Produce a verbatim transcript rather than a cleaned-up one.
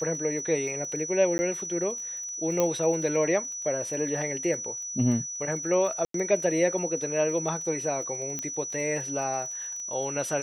por ejemplo, yo que en la película de Volver al Futuro, uno usaba un DeLorean para hacer el viaje en el tiempo. Uh-huh. Por ejemplo, a mí me encantaría como que tener algo más actualizado, como un tipo Tesla o una sal